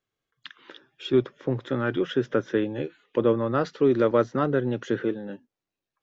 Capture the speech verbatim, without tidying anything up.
"Wśród funkcjonariuszy stacyjnych podobno nastrój dla władz nader nieprzychylny."